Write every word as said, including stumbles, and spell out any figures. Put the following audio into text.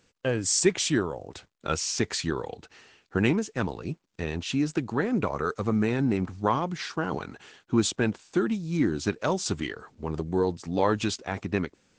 A six-year-old. A six-year-old. Her name is Emily, and she is the granddaughter of a man named Rob Schrauen, who has spent thirty years at Elsevier, one of the world's largest academic